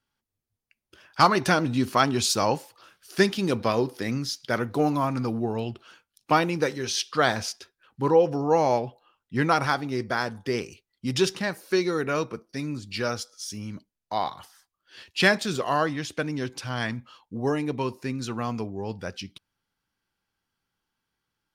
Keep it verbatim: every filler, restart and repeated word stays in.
How many times do you find yourself thinking about things that are going on in the world, finding that you're stressed, but overall, you're not having a bad day? You just can't figure it out, but things just seem off. Chances are you're spending your time worrying about things around the world that you